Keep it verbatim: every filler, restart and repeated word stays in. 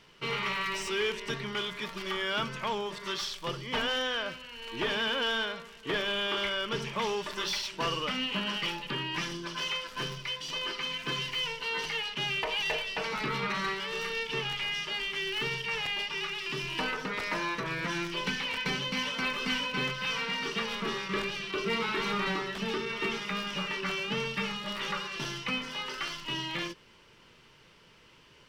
صيفتك ملكتني يا متحوفة الشفر، يا يا يا متحوفة الشفر.